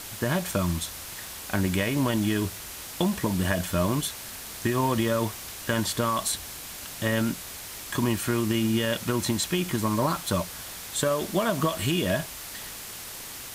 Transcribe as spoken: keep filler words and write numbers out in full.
the headphones. And again, when you unplug the headphones, the audio then starts um, coming through the uh, built-in speakers on the laptop. So what I've got here